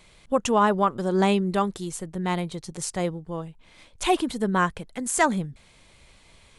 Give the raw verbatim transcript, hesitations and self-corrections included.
"What do I want with a lame donkey?" said the manager to the stable boy. "Take him to the market and sell him."